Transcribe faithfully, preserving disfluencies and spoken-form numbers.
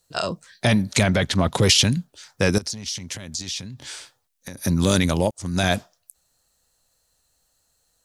So, and going back to my question, that, that's an interesting transition and learning a lot from that.